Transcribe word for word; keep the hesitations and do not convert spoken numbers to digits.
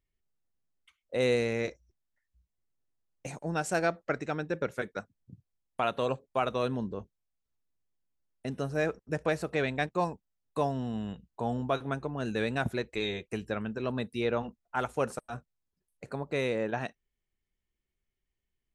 Eh, es una saga prácticamente perfecta para todos los, para todo el mundo. Entonces, después de eso, que vengan con, con, con un Batman como el de Ben Affleck, que, que literalmente lo metieron a la fuerza, es como que la, gen-